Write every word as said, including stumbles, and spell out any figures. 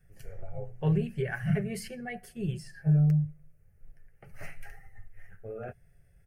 Olivia, have you seen my keys? Hello. Well,